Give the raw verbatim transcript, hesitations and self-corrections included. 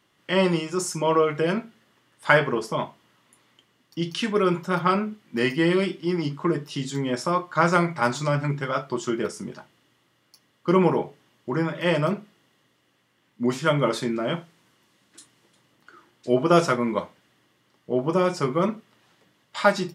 n is smaller than 파이브로서 이퀴버런트한 네 개의 inequality 중에서 가장 단순한 형태가 도출되었습니다. 그러므로 우리는 n은 무엇이란 걸 알 수 있나요? 오보다 작은 것, 오보다 적은 파지티브